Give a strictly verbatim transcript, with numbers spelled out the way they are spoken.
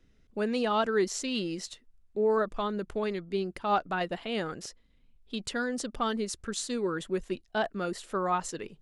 When the otter is seized, or upon the point of being caught by the hounds, he turns upon his pursuers with the utmost ferocity.